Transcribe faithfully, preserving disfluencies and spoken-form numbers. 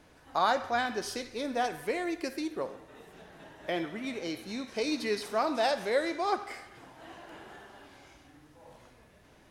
I plan to sit in that very cathedral and read a few pages from that very book.